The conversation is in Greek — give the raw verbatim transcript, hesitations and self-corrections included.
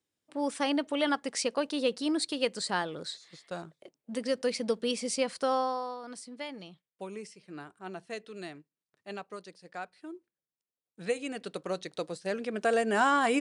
που θα είναι πολύ αναπτυξιακό και για εκείνους και για τους άλλους. Σωστά. Δεν ξέρω, το έχεις εντοπίσει εσύ αυτό να συμβαίνει? Πολύ συχνά. Αναθέτουν ένα project σε κάποιον, δεν γίνεται το project όπως θέλουν και μετά λένε «Α,